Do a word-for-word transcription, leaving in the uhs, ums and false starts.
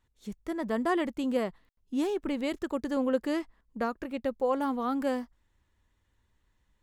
எத்தன தண்டால் எடுத்தீங்க? ஏன் இப்படி வேர்த்து கொட்டுது உங்களுக்கு? டாக்டர் கிட்ட போலாம் வாங்க.